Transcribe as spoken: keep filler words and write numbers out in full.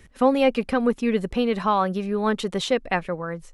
If only I could come with you to the Painted Hall and give you lunch at the ship afterwards.